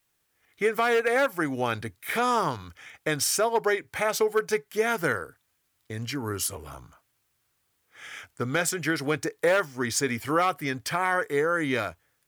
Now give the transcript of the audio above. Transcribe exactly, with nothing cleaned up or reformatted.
He invited everyone to come and celebrate Passover together in Jerusalem. The messengers went to every city throughout the entire area